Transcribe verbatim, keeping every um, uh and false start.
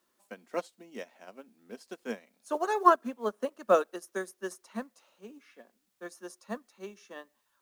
And trust me, you haven't missed a thing. So what I want people to think about is there's this temptation. There's this temptation